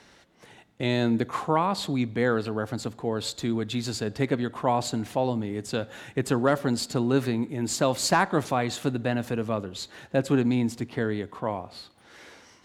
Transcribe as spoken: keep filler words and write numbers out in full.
And the cross we bear is a reference, of course, to what Jesus said, take up your cross and follow me. It's a, it's a reference to living in self-sacrifice for the benefit of others. That's what it means to carry a cross.